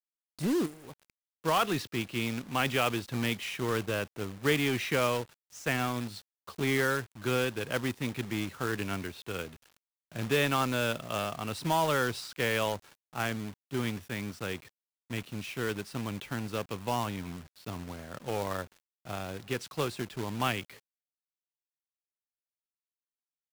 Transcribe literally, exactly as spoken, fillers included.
do? Broadly speaking, my job is to make sure that the radio show sounds clear, good, that everything could be heard and understood. And then on a, uh, on a smaller scale, I'm doing things like making sure that someone turns up a volume somewhere or uh, gets closer to a mic.